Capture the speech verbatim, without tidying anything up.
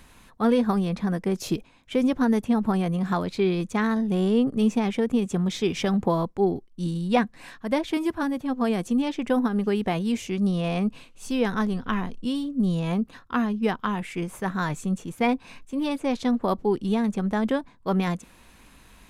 王力宏演唱的歌曲。收音机旁的听众朋友您好，我是嘉玲，您现在收听的节目是生活不一样。好的，收音机旁的听众朋友，今天是中华民国一百一十年西元二零二一年二月二十四号星期三。今天在生活不一样节目当中，我们要